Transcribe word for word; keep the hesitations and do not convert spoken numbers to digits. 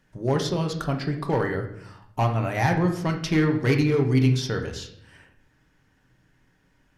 Warsaw's Country Courier on the Niagara Frontier Radio Reading Service.